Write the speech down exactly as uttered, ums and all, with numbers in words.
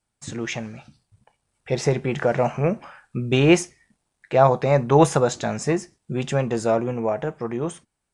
Solution में। फिर से रिपीट कर रहा हूँ, बेस क्या होते हैं? दो substances which when dissolve in water produce